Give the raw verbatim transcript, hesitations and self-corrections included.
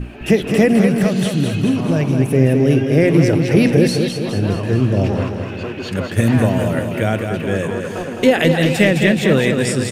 Kennedy comes from the bootlegging family, and he's a papist and a pinballer. A pinballer, God forbid. Yeah, and, and tangentially, this is